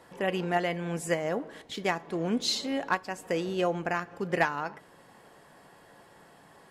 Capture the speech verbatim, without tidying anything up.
intrării mele în muzeu și de atunci această I o îmbrac cu drag.